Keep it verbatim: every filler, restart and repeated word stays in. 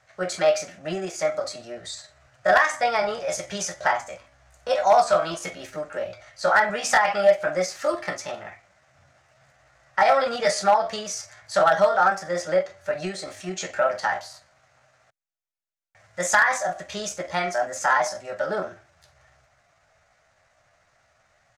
which makes it really simple to use. The last thing I need is a piece of plastic. It also needs to be food grade, so I'm recycling it from this food container. I only need a small piece, so I'll hold on to this lid for use in future prototypes. The size of the piece depends on the size of your balloon.